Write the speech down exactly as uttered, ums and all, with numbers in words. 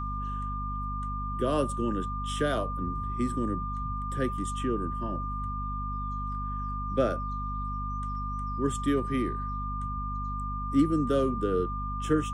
God's going to shout and he's going to take his children home. But we're still here. Even though the church